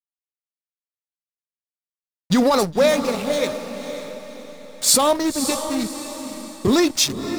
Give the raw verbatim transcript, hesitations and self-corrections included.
You want to wear your hair. Some even get the bleaching.